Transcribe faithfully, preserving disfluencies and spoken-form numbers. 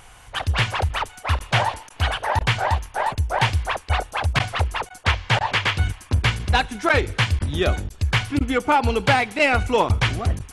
Doctor Dre. Yo. Seems to be a problem on the back dance floor. What?